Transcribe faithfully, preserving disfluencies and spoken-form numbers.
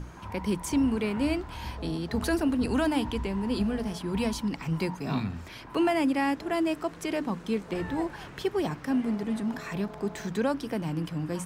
그러니까 데친물에는 이 독성 성분이 우러나 있기 때문에 이물로 다시 요리하시면 안 되고요. 음. 뿐만 아니라 토란의 껍질을 벗길 때도 피부 약한 분들은 좀 가렵고 두드러기가 나는 경우가 있습니다.